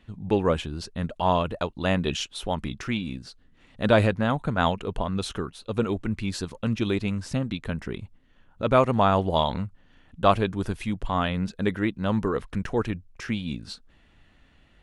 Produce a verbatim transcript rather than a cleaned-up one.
bulrushes and odd, outlandish, swampy trees, and I had now come out upon the skirts of an open piece of undulating, sandy country, about a mile long, dotted with a few pines and a great number of contorted trees.